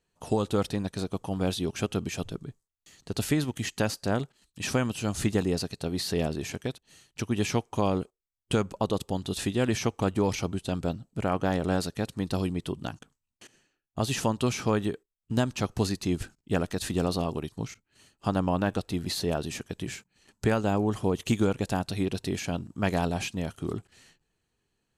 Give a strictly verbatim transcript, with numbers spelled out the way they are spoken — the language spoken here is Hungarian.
hol történnek ezek a konverziók, stb. stb. Tehát a Facebook is tesztel, és folyamatosan figyeli ezeket a visszajelzéseket, csak ugye sokkal több adatpontot figyel, és sokkal gyorsabb ütemben reagálja le ezeket, mint ahogy mi tudnánk. Az is fontos, hogy nem csak pozitív jeleket figyel az algoritmus, hanem a negatív visszajelzéseket is. Például, hogy kigörget át a hirdetésen megállás nélkül,